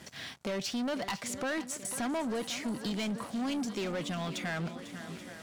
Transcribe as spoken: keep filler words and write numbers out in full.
They're a team of experts, some of which who even coined the original term